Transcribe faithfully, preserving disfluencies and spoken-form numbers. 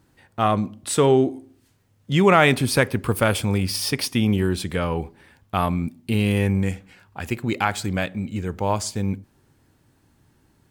Um, so you and I intersected professionally sixteen years ago um, in, I think we actually met in either Boston